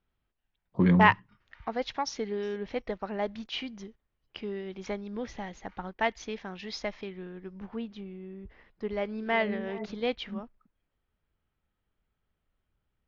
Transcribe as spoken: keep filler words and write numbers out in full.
Trop bien. Bah, en fait, je pense que c'est le, le fait d'avoir l'habitude que les animaux, ça, ça parle pas, tu sais, enfin, juste ça fait le, le bruit du, de l'animal euh, qu'il est, tu vois.